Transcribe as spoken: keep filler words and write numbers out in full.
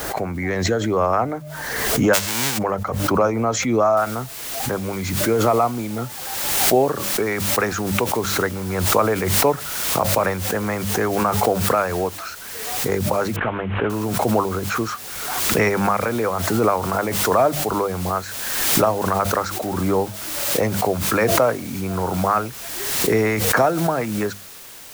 convivencia ciudadana, y así como la captura de una ciudadana del municipio de Salamina por eh, presunto constreñimiento al elector, aparentemente una compra de votos. Eh, básicamente esos son como los hechos eh, más relevantes de la jornada electoral. Por lo demás, la jornada transcurrió en completa y normal eh, calma y es